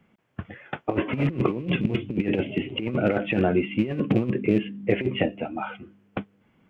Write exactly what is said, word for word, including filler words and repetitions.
Aus diesem Grund mussten wir das System rationalisieren und es effizienter machen.